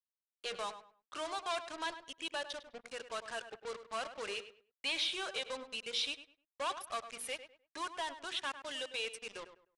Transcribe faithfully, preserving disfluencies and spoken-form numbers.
এবং ক্রমবর্ধমান ইতিবাচক মুখের কথার উপর ভর করে দেশীয় এবং বিদেশি বক্স অফিসে দুর্দান্ত সাফল্য পেয়েছিল।